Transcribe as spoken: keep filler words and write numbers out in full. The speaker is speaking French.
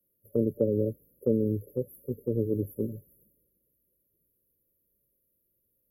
prolétariat comme une force contre-révolutionnaire.